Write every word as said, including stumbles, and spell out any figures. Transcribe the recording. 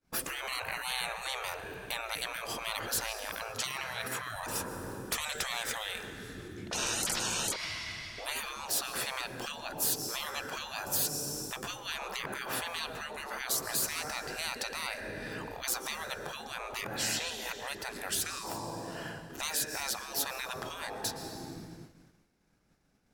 of prominent Iranian women in the Imam Khomeini Hosseini on January fourth, twenty twenty-three. We have also female poets, very good poets. The poem that our female program has recited here today was a very good poem that she had written herself. This is also another point.